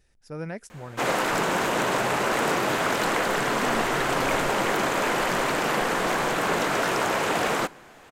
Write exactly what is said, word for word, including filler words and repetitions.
So the next morning...